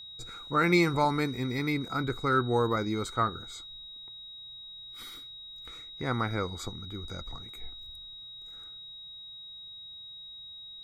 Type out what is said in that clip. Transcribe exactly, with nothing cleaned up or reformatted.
or any involvement in any undeclared war by the U S Congress. Yeah, it might have a little something to do with that plank.